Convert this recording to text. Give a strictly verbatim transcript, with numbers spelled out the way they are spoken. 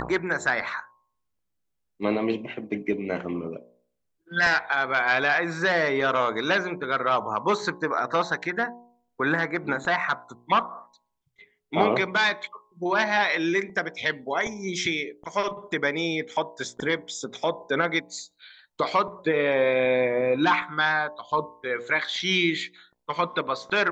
جبنه سايحه. ما انا مش بحب الجبنه يا عم بقى. لا بقى، لا ازاي يا راجل؟ لازم تجربها. بص، بتبقى طاسه كده كلها جبنه سايحه بتتمط. ممكن اه بقى تحط جواها اللي انت بتحبه، اي شيء. تحط بانيه، تحط ستريبس، تحط ناجتس، تحط آه، لحمه، تحط فراخ شيش، تحط بسطرمه.